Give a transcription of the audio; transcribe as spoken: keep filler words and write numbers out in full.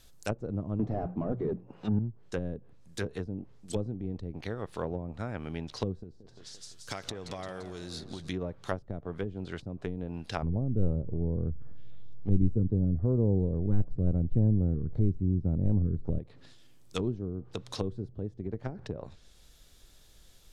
that's an untapped market mm-hmm. that d- isn't wasn't being taken care of for a long time. I mean, closest cocktail bar was would be like Prescott Provisions or something in Tonawanda, or maybe something on Hurdle or Waxlight on Chandler or Casey's on Amherst. Like, those are the closest place to get a cocktail.